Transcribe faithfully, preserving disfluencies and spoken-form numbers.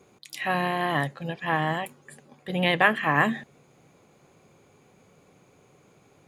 ค่ะ คุณพัก เป็นยังไงบ้างคะ?